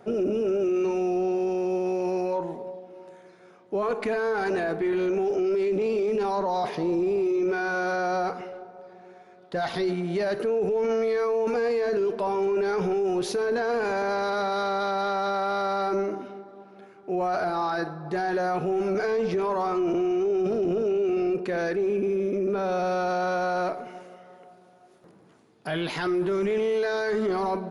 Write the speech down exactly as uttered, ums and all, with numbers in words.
النور وكان بالمؤمنين رحيما تحيتهم يوم يلقونه سلام وأعد لهم أجرا كريما. الحمد لله رب